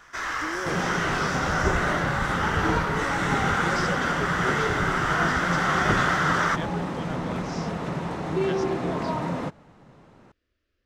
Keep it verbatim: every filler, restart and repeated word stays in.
Every one of us has